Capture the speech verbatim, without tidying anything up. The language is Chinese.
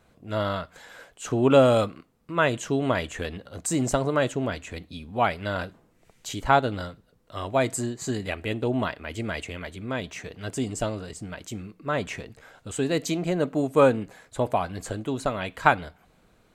那除了卖出买权，呃，自营商是卖出买权以外，那其他的呢，呃，外资是两边都买，买进买权也买进卖权，那自营商也是买进卖权，呃，所以在今天的部分，从法人的程度上来看呢，